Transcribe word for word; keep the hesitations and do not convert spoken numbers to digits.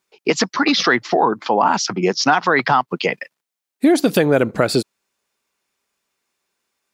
It's a pretty straightforward philosophy. It's not very complicated. Here's the thing that impresses